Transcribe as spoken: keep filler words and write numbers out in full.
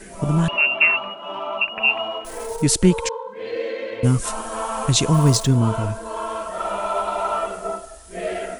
What the matter? You speak tr enough, as you always do, my boy.